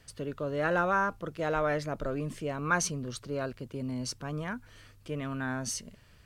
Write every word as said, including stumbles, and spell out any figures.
histórico de Álava, porque Álava es la provincia más industrial que tiene España, tiene unas